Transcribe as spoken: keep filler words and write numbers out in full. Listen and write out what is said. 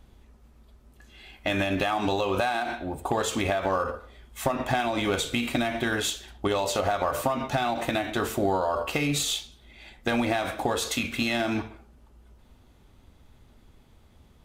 And then down below that, of course, we have our front panel U S B connectors. We also have our front panel connector for our case. Then we have, of course, T P M,